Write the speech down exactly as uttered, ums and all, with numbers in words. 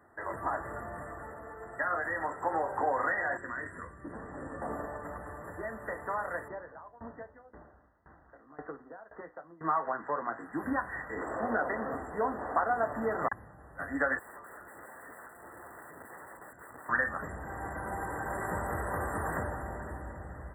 Ya veremos cómo correa ese maestro. Ya empezó a reciar el agua, muchachos. Pero no hay que olvidar que esta misma agua en forma de lluvia es una bendición para la tierra. La vida de problemas.